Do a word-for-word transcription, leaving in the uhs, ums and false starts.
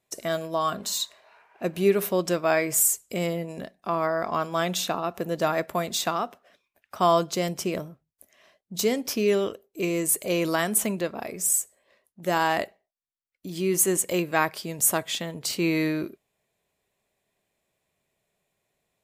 and launch a beautiful device in our online shop, in the DiaPoint shop, called Gentile. Gentile is a lancing device that uses a vacuum suction to